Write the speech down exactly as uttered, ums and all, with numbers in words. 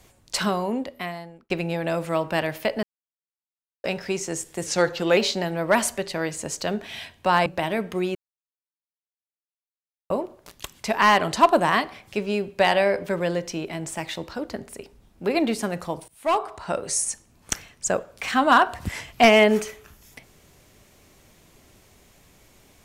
toned and giving you an overall better fitness. Increases the circulation in the respiratory system by better breathing. To add on top of that, give you better virility and sexual potency. We're going to do something called frog pose. So come up and